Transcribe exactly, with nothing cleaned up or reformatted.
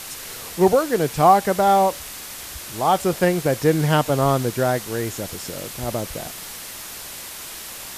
where we're going to talk about lots of things that didn't happen on the Drag Race episode. How about that?